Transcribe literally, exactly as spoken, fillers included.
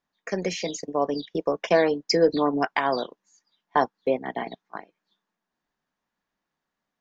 conditions involving people carrying two abnormal alleles have been identified.